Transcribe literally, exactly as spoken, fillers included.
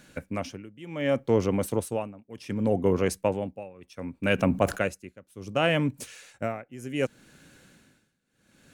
Наши любимые, тоже мы с Русланом очень много уже и с Павлом Павловичем на этом подкасте их обсуждаем. А, Известно